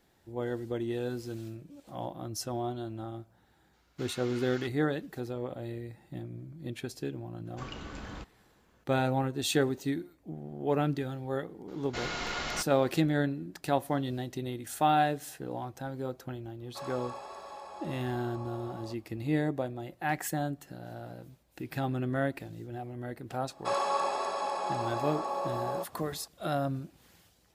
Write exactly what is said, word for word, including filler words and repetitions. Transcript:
where everybody is and all, and so on, and uh, wish I was there to hear it, because I, I am interested and want to know. But I wanted to share with you what I'm doing, where a little bit. So I came here in California in nineteen eighty-five, a long time ago, twenty-nine years ago, and uh, as you can hear by my accent, uh, become an American, even have an American passport and my vote, uh, of course. Um,